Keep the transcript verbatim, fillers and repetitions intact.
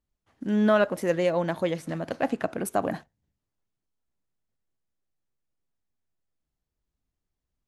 No la consideraría una joya cinematográfica, pero está buena.